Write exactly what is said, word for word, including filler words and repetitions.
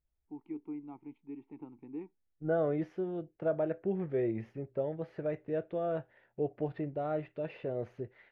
porque eu tô indo na frente deles tentando vender? Não, isso trabalha por vez. Então você vai ter a tua oportunidade, tua chance.